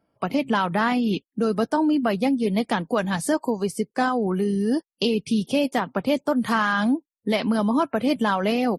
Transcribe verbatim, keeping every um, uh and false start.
ประเทศลาวได้โดยบ่ต้องมีใบยั่งยืนในการกวดหาเชื้อโควิด สิบเก้า หรือ เอ ที เค จากประเทศต้นทางและเมื่อมาฮอดประเทศลาวแล้ว